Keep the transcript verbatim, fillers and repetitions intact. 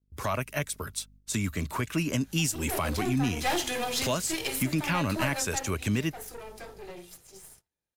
product experts, so you can quickly and easily find what you need. Plus, you can count on access to a committed